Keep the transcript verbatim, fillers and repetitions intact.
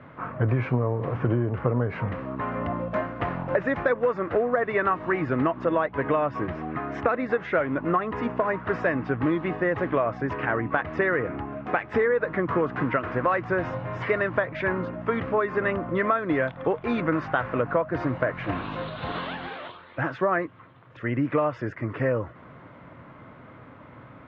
additional three D information. As if there wasn't already enough reason not to like the glasses, studies have shown that ninety-five percent of movie theatre glasses carry bacteria. Bacteria that can cause conjunctivitis, skin infections, food poisoning, pneumonia, or even staphylococcus infections. That's right, three D glasses can kill.